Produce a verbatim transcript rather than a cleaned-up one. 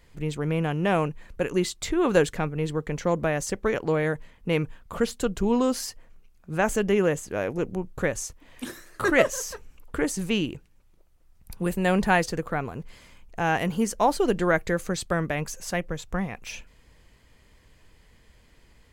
Companies remain unknown, but at least two of those companies were controlled by a Cypriot lawyer named Christodoulos Vassadilis. Uh, Chris. Chris. Chris V. with known ties to the Kremlin. Uh, and he's also the director for Spermbank's Cyprus branch.